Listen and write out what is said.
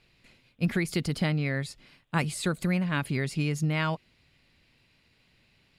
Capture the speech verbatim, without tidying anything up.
increased it to ten years. Uh, he served three and a half years. He is now